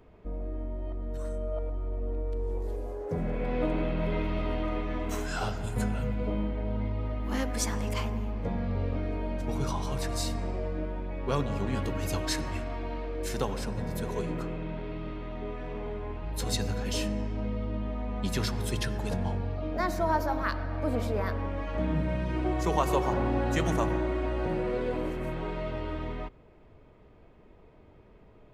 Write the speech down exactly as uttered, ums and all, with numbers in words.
不要离开我。我也不想离开你。我会好好珍惜。我要你永远都陪在我身边，直到我生命的最后一刻。从现在开始，你就是我最珍贵的宝物。那说话算话，不许食言。说话算话，绝不反悔。